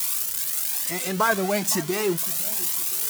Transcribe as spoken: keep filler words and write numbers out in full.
And, and by the way, today,